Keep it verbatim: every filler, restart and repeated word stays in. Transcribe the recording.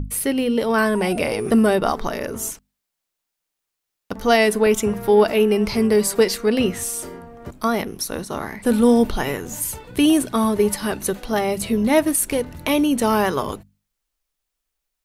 Silly little anime game. The mobile players. The players waiting for a Nintendo Switch release. I am so sorry. The lore players. These are the types of players who never skip any dialogue.